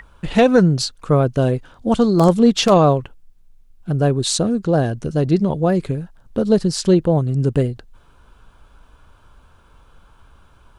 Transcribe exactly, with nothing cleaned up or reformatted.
"Heavens!" cried they, "what a lovely child!" And they were so glad that they did not wake her, but let her sleep on in the bed.